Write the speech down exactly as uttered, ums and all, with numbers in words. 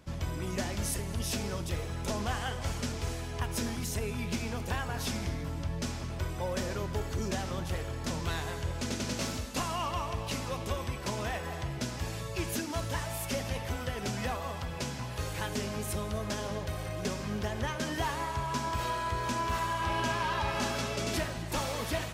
未来戦士のジェットマン、熱い正義の魂、燃えろ僕らのジェットマン。時を飛び越えいつも助けてくれるよ、風にその名を呼んだなら